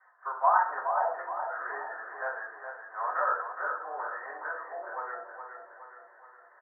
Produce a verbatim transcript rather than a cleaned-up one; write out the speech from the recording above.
For by him all things were created in heaven and on earth, visible and invisible, whether